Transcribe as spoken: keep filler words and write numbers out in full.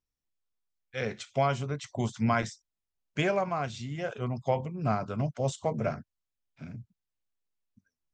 É, tipo uma ajuda de custo, mas pela magia eu não cobro nada, eu não posso cobrar, né?